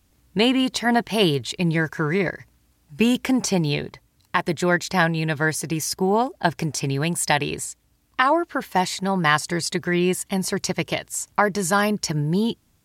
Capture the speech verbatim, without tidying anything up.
Maybe turn a page in your career. Be continued at the Georgetown University School of Continuing Studies. Our professional master's degrees and certificates are designed to meet,